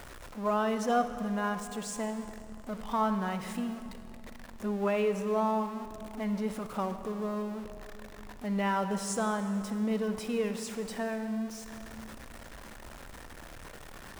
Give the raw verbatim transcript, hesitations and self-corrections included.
Rise up, the Master said, upon thy feet. The way is long and difficult the road, and now the sun to Middle Tierce returns.